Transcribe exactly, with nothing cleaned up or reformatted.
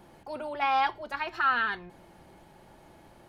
กูดูแล้วกูจะให้ผ่าน